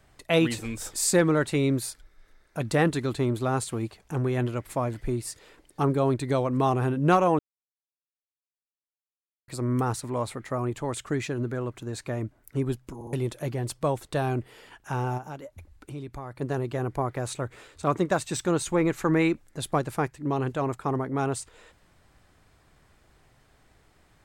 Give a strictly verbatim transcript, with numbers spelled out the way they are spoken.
eight reasons. Similar teams, identical teams last week, and we ended up five apiece. I'm going to go at Monaghan, not only because a massive loss for Tyrone. He tore his cruciate in the build up to this game. He was brilliant against both down uh, at Healy Park and then again at Park Esler. So I think that's just going to swing it for me, despite the fact that Monaghan don't have Conor McManus.